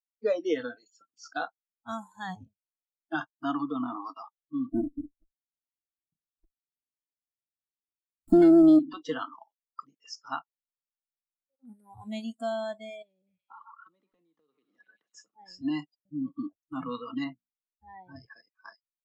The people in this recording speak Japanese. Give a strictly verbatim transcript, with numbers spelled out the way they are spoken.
外でやられてたんですか？あ、はい。あ、なるほど、なるほど。うんうん、ちなみに、どちらの国ですか？あの、アメリカで。あ、アメリカにいた時にやられてたんですね。はい、うんうん。なるほどね。はい。はいはいはい。